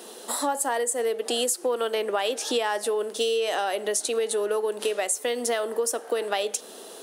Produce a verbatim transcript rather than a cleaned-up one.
बहुत सारे सेलिब्रिटीज़ को उन्होंने इनवाइट किया, जो उनके इंडस्ट्री में जो लोग उनके बेस्ट फ्रेंड्स हैं उनको सबको इनवाइट